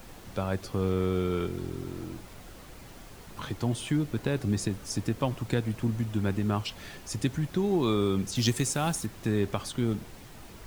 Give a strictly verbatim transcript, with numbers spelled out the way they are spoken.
paraître euh, prétentieux peut-être, mais c'était pas en tout cas du tout le but de ma démarche. C'était plutôt, euh, si j'ai fait ça, c'était parce que